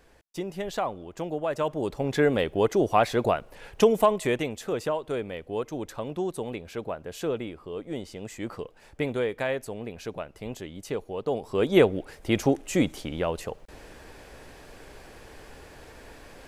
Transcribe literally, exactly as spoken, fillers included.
今天上午，中国外交部通知美国驻华使馆，中方决定撤销对美国驻成都总领事馆的设立和运行许可，并对该总领事馆停止一切活动和业务提出具体要求。